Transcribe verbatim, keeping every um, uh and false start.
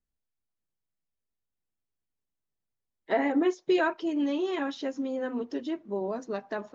É, mas pior que nem eu, achei as meninas muito de boas lá que estavam